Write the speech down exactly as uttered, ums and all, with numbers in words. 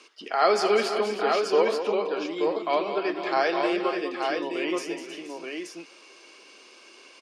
Die Ausrüstung der Ausrüstung der liegen andere Teilnehmer, den Timoresen